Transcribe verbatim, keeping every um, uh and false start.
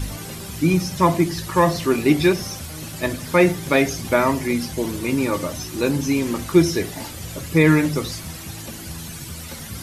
These topics cross religious and faith-based boundaries for many of us. Lindsay McCusick, a parent of